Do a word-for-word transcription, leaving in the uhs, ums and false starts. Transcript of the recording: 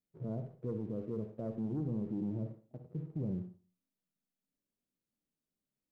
Ja, der sich aus ihrer starken Lösung ergeben hat, akzeptieren.